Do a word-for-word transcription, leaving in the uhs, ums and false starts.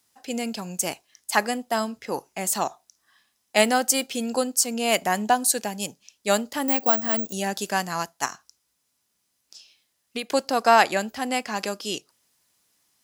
피는 경제, 작은 따옴표에서 에너지 빈곤층의 난방수단인 연탄에 관한 이야기가 나왔다. 리포터가 연탄의 가격이